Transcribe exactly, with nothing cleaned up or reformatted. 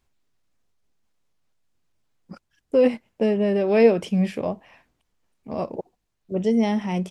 对对对对，我也有听说。我我我之前还听。